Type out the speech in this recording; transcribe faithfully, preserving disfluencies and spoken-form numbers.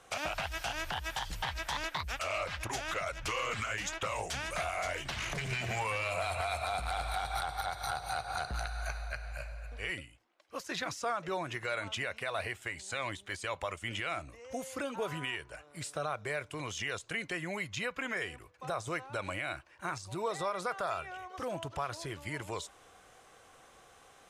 A trucadona está online. Ei, você já sabe onde garantir aquela refeição especial para o fim de ano? O Frango Avenida estará aberto nos dias trinta e um e dia primeiro, das oito da manhã às duas horas da tarde, pronto para servir você.